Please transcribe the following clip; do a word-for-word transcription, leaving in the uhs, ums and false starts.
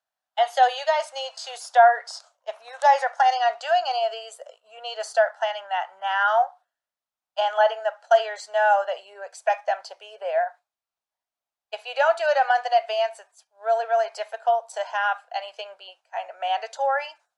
And so you guys need to start, if you guys are planning on doing any of these, you need to start planning that now and letting the players know that you expect them to be there. If you don't do it a month in advance, it's really, really difficult to have anything be kind of mandatory.